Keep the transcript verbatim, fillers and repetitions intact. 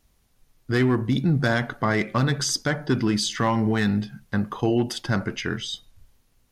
They were beaten back by unexpectedly strong wind and cold temperatures.